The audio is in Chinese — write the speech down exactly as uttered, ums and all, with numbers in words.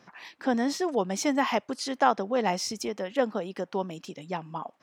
可能是我们现在还不知道的未来世界的任何一个多媒体的样貌。